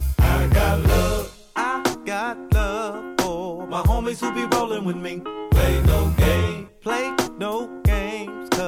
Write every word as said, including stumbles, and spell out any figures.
I got love, I got love for my homies who be rolling with me. Play no game, play no